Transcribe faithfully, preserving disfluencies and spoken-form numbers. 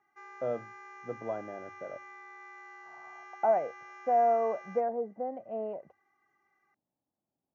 of the Bly Manor setup. All right, so there has been a